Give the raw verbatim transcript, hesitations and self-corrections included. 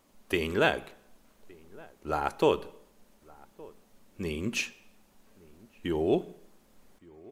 Tényleg? Látod? Nincs? Jó?